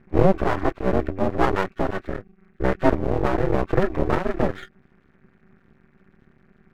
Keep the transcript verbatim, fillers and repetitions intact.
હું ગ્રાહક વિરુદ્ધ બોલવા માંગતો નથી, નહીંતર હું મારી નોકરી ગુમાવી દઈશ.